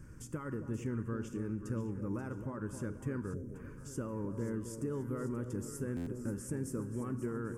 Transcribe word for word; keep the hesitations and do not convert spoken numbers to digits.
start at this university until the latter part of September. So there's still very much a, sen- a sense of wonder